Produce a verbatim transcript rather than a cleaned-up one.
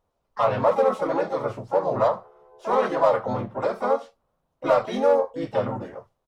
Además de los elementos de su fórmula, suele llevar como impurezas platino y telurio.